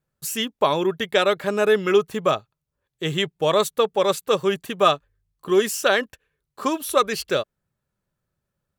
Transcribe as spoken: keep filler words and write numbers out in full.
C ପାଉଁରୁଟି କାରଖାନାରେ ମିଳୁଥିବା ଏହି ପରସ୍ତ ପରସ୍ତ ହୋଇଥିବା କ୍ରୋଇସାଣ୍ଟ ଖୁବ୍ ସ୍ୱାଦିଷ୍ଟ।